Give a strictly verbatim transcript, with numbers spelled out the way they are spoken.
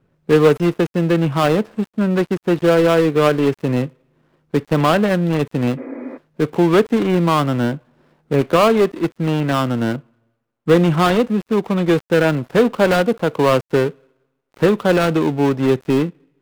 ve vazifesinde nihayet hüsnündeki secayayı galiyesini ve kemal emniyetini ve kuvveti imanını ve gayet itminanını ve nihayet vüsukunu gösteren fevkalade takvası, fevkalade ubudiyeti